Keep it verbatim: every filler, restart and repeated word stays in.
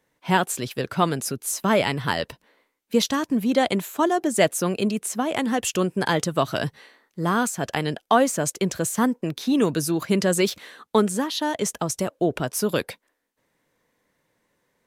Herzlich willkommen zu Zweieinhalb. Wir starten wieder in voller Besetzung in die zweieinhalb Stunden alte Woche. Lars hat einen äußerst interessanten Kinobesuch hinter sich und Sascha ist aus der Oper zurück.